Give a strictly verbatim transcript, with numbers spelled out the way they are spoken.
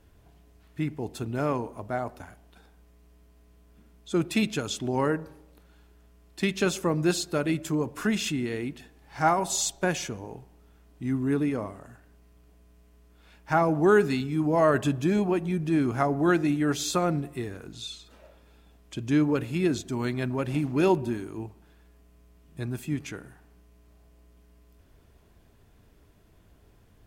people to know about that. So teach us, Lord. Teach us from this study to appreciate how special you really are. How worthy you are to do what you do. How worthy your Son is to do what he is doing and what he will do in the future.